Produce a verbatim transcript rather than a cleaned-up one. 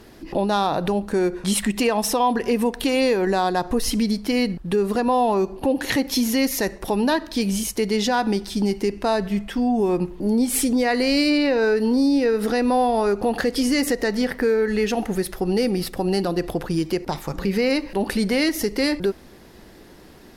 On a donc euh, discuté ensemble, évoqué euh, la, la possibilité de vraiment euh, concrétiser cette promenade qui existait déjà mais qui n'était pas du tout euh, ni signalée euh, ni euh, vraiment euh, concrétisée, c'est-à-dire que les gens pouvaient se promener mais ils se promenaient dans des propriétés parfois privées. Donc l'idée c'était de